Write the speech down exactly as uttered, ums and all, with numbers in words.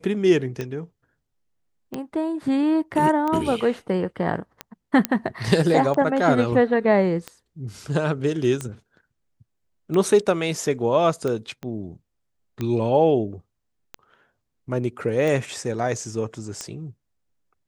primeiro, entendeu? Entendi. Caramba, gostei, eu quero. É legal pra Certamente a gente caramba. vai jogar esse. Ah, beleza. Não sei também se você gosta, tipo, LOL, Minecraft, sei lá, esses outros assim.